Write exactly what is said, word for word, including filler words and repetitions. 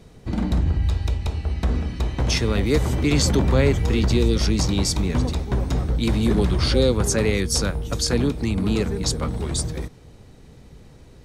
Человек переступает пределы жизни и смерти, и в его душе воцаряются абсолютный мир и спокойствие.